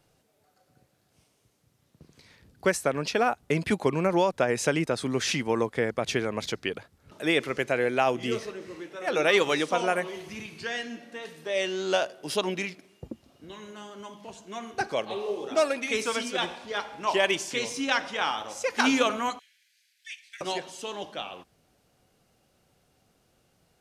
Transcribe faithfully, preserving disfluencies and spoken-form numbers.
Questa non ce l'ha e in più con una ruota è salita sullo scivolo che accede al marciapiede. Lei è il proprietario dell'Audi. Io sono il proprietario. E allora io voglio sono parlare. Il dirigente del. Sono un dirigente. Non, non posso. Non... D'accordo. Allora, non lo indirizzo verso di... chia... no, chiarissimo. Che sia chiaro. Sia io non. No, sono calmo.